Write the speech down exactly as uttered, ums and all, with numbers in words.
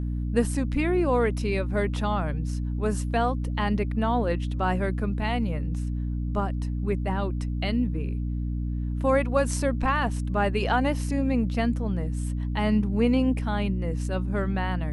The superiority of her charms was felt and acknowledged by her companions, but without envy, for it was surpassed by the unassuming gentleness and winning kindness of her manner.